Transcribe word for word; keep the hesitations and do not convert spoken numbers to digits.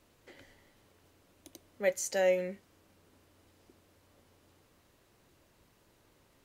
redstone,